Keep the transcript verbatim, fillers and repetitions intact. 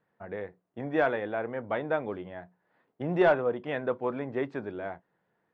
அடே, இந்தியாவில் எல்லாருமே பயந்தாங்கொழிங்க. இந்தியா அது வரைக்கும் எந்த பொருளையும் ஜெயிச்சதில்லை.